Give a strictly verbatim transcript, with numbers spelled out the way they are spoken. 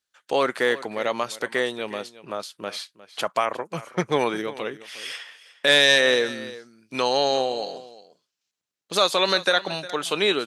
porque como era más pequeño, más, más, más chaparro, como digo por ahí, eh, no, o sea, solamente era como por el sonido.